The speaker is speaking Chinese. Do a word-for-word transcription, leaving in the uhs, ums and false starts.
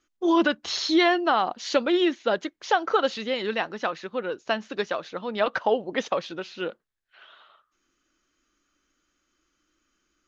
我的天呐，什么意思啊？就上课的时间也就两个小时或者三四个小时，然后你要考五个小时的试。